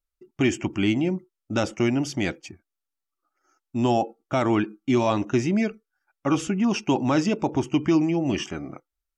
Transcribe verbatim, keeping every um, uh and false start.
преступлением, достойным смерти. Но король Иоанн Казимир рассудил, что Мазепа поступил неумышленно,